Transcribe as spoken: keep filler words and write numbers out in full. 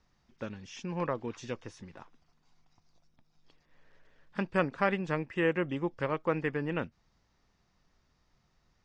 있다는 신호라고 지적했습니다. 한편 카린 장피에르 미국 백악관 대변인은